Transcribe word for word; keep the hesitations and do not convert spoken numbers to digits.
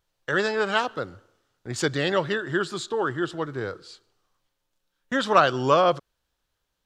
Everything that happened. And he said, Daniel, here, here's the story. Here's what it is. Here's what I love